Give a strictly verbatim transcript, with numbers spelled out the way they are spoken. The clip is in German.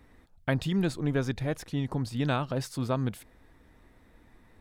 Ein Team des Universitätsklinikums Jena reist zusammen mit